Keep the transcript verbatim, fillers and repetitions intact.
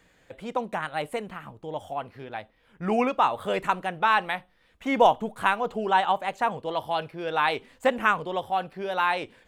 พี่ต้องการอะไรเส้นทางของตัวละครคืออะไรรู้หรือเปล่าเคยทำกันบ้านไหมพี่บอกทุกครั้งว่า True Line of Action ของตัวละครคืออะไรเส้นทางของตัวละครคืออะไร